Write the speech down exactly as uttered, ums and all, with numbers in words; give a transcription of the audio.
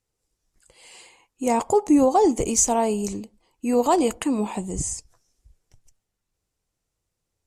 Yeɛqub yuɣal d Isṛayil, yuɣal yeqqim weḥd-s.